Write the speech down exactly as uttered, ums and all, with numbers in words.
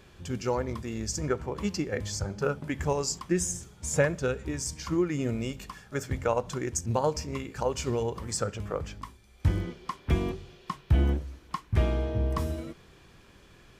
to joining the Singapore E T H Center, because this center is truly unique with regard to its multicultural research approach.